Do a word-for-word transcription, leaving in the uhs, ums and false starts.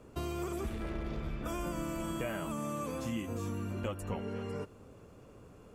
down g h dot com